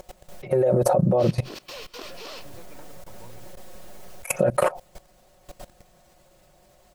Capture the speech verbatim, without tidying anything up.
ايه لعبة هبار دي؟ فاكره.